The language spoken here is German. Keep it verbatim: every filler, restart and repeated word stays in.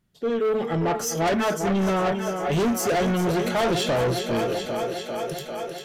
Ausbildung am Max-Reinhardt-Seminar erhielt sie eine musikalische Ausbildung.